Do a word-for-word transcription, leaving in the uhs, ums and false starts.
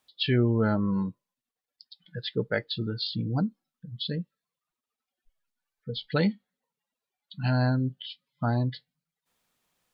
to um, let's go back to the scene one. Let's see. Press play and find